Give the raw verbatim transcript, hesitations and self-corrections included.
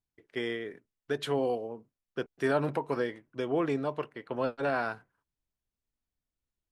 que de hecho te tiraron un poco de, de bullying, ¿no? Porque como era